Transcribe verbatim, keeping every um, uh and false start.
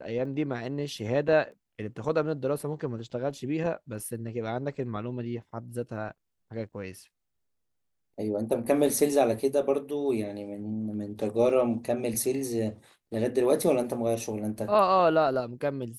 الايام دي، مع ان الشهاده اللي بتاخدها من الدراسه ممكن ما تشتغلش بيها، بس انك يبقى عندك المعلومه دي في حد ذاتها حاجه كويسه. ايوه، انت مكمل سيلز على كده برضو يعني، من من تجارة مكمل سيلز لغاية دلوقتي، ولا انت مغير شغلانتك؟ اه اه لا لا، مكمل